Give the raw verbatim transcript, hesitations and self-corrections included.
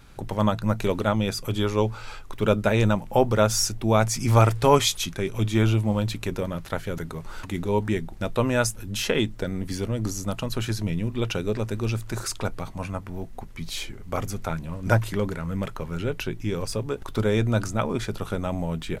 kupowana na kilogramy jest odzieżą, która daje nam obraz sytuacji i wartości tej odzieży w momencie, kiedy ona trafia do tego drugiego obiegu. Natomiast dzisiaj ten wizerunek znacząco się zmienił. Dlaczego? Dlatego, że w tych sklepach można było kupić bardzo tanio, na kilogramy markowe rzeczy i osoby, które jednak znały się trochę na modzie,